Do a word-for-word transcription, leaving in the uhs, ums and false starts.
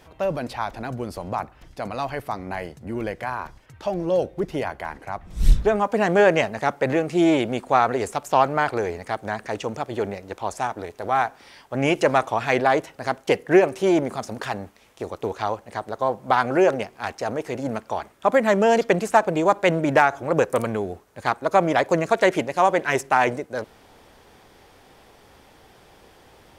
ดร.บัญชาธนบุญสมบัติจะมาเล่าให้ฟังในยูเลกาท่องโลกวิทยาการครับเรื่องออปเพนไฮเมอร์เนี่ยนะครับเป็นเรื่องที่มีความละเอียดซับซ้อนมากเลยนะครับนะใครชมภาพยนตร์เนี่ยจะพอทราบเลยแต่ว่าวันนี้จะมาขอไฮไลท์นะครับเจ็ดเรื่องที่มีความสำคัญเกี่ยวกับตัวเขานะครับแล้วก็บางเรื่องเนี่ยอาจจะไม่เคยได้ยินมาก่อนออปเพนไฮเมอร์นี่เป็นที่ทราบกันดีว่าเป็นบิดาของระเบิดปรมาณูนะครับแล้วก็มีหลายคนยังเข้าใจผิดนะครับว่าเป็นไอน์สไตน์